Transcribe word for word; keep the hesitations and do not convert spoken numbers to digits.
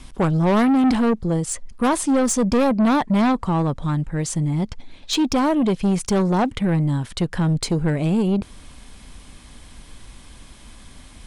Forlorn and hopeless, Graciosa dared not now call upon Percinet. She doubted if he still loved her enough to come to her aid.